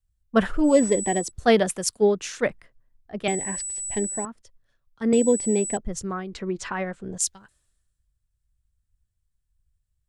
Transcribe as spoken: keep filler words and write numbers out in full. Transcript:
But who is it that has played us this cruel trick? Again asked Pencroft, unable to make up his mind to retire from the spot.